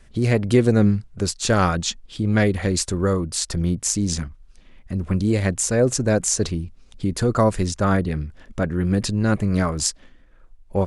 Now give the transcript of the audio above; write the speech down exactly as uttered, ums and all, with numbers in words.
he had given them this charge, he made haste to Rhodes to meet Caesar. And when he had sailed to that city, he took off his diadem, but remitted nothing else, or